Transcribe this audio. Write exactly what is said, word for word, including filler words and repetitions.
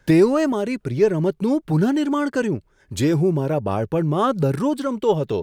તેઓએ મારી પ્રિય રમતનું પુનઃનિર્માણ કર્યું, જે હું મારા બાળપણમાં દરરોજ રમતો હતો!